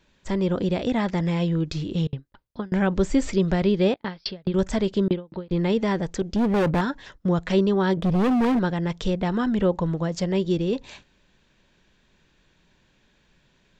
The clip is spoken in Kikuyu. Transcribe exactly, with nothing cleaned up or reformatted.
ngwatanĩro ĩrĩa ĩrathana ya U D A. Honorable Cecily Mbarire aciarirwo tarĩki mĩrongo ĩrĩ na ithathatũ Dithemba mwaka-inĩ wa ngiri ĩmwe magana kenda ma mĩrongo mũgwanja na igĩrĩ